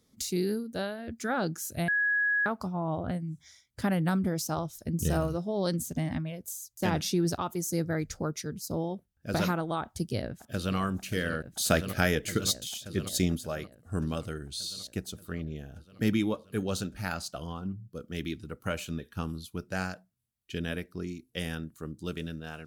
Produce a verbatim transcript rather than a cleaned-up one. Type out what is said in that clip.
to the drugs and alcohol and kind of numbed herself. And so yeah. the whole incident, I mean, it's sad. And she was obviously a very tortured soul, but a, had a lot to give. As an armchair psychiatrist, it seems like her mother's schizophrenia, maybe it wasn't passed on, but maybe the depression that comes with that genetically and from living in that